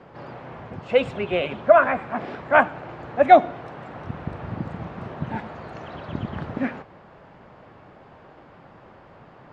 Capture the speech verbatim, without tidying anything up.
The chase me game. Come on, guys. Come on. Let's go.